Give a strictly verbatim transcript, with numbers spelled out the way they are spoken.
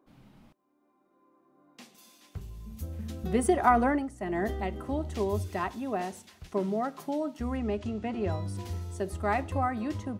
Visit our Learning Center at cool tools dot U S for more cool jewelry making videos. Subscribe to our YouTube